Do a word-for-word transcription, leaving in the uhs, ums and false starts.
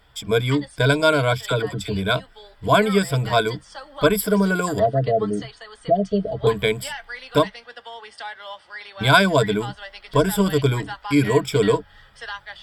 మరియు తెలంగాణ రాష్ట్రాలకు చెందిన వాణిజ్య సంఘాలు, పరిశ్రమలలో వాటాదారులు, చార్టర్డ్ అకౌంటెంట్స్, న్యాయవాదులు, పరిశోధకులు ఈ రోడ్ షోలో